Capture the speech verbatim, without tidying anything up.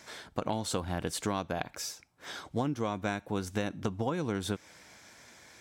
but also had its drawbacks. One drawback was that the boilers of